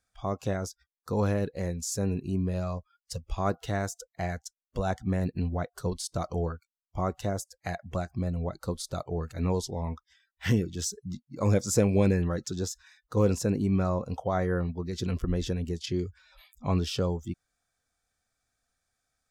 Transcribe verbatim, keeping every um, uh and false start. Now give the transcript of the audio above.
podcast, go ahead and send an email to podcast at black men in white coats dot org. Podcast at black men in white coats dot org. I know it's long. You just you only have to send one in, right? So just go ahead and send an email, inquire, and we'll get you the information and get you on the show. If you